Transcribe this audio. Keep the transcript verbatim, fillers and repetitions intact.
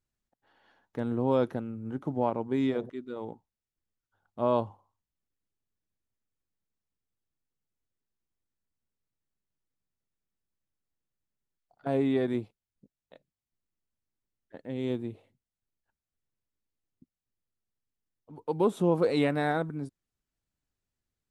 كان اللي هو كان ركبوا عربية كده و... اه. هي دي. هي دي. بص هو ف... يعني انا بالنسبة